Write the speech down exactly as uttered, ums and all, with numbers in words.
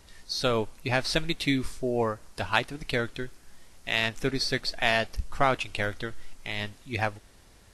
So you have seventy-two for the height of the character and thirty-six at crouching character, and you have